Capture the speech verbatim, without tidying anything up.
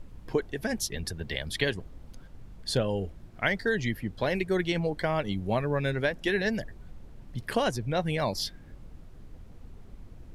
put events into the damn schedule. So I encourage you, if you plan to go to Gamehole Con and you want to run an event, get it in there. Because if nothing else,